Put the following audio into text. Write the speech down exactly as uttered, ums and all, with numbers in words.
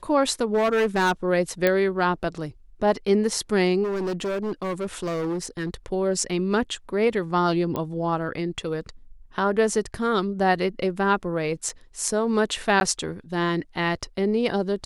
Of course, the water evaporates very rapidly, but in the spring, when the Jordan overflows and pours a much greater volume of water into it, how does it come that it evaporates so much faster than at any other